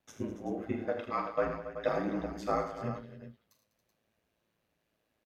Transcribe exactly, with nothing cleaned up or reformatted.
Ein Profivertrag bei Daimler zahlt